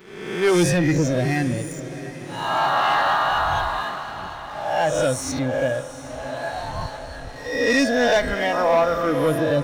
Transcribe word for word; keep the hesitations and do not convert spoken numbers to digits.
It was him because of the Handmaids. That's so stupid. It is weird that Commander Waterford was the